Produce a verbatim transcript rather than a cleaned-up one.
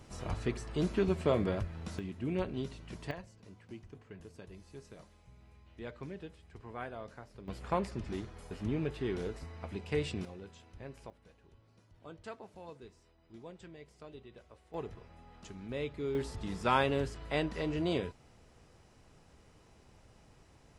are fixed into the firmware, so you do not need to test and tweak the printer settings yourself. We are committed to provide our customers constantly with new materials, application knowledge and software tools. On top of all this, we want to make Solidata affordable to makers, designers and engineers.